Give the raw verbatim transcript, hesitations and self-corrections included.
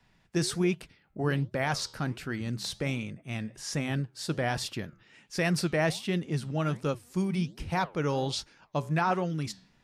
This week, we're in Basque Country in Spain and San Sebastian. San Sebastian is one of the foodie capitals of not only